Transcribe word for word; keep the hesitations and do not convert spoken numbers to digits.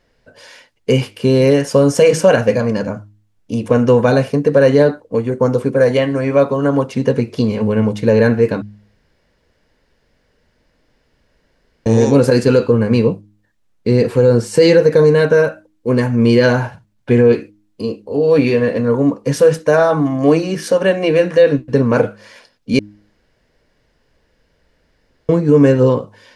Es que son seis horas de caminata. Y cuando va la gente para allá, o yo cuando fui para allá, no iba con una mochilita pequeña, una mochila grande de campo. Eh, bueno, salí solo con un amigo. Eh, fueron seis horas de caminata, unas miradas, pero y- uy, en, en algún, eso está muy sobre el nivel del, del mar. Y es muy húmedo.